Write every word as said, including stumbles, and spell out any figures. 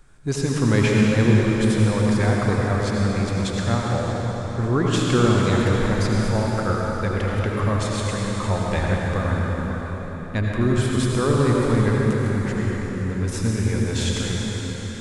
This information enabled Bruce to know exactly how his enemies must travel. To reach Sterling after passing Falkirk, they would have to cross a stream called Bannockburn, and Bruce was thoroughly acquainted with the country in the vicinity of this stream.